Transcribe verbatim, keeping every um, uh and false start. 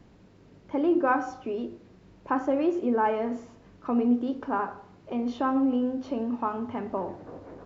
Telegraph Street Pasir Ris Elias Community Club and Shuang Lin Cheng Huang Temple